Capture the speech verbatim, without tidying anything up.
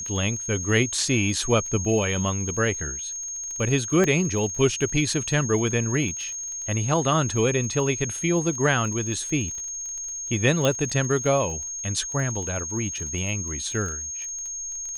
At length a great sea swept the boy among the breakers, but his good angel pushed a piece of timber within reach, and he held on to it until he could feel the ground with his feet. He then let the timber go and scrambled out of reach of the angry surge.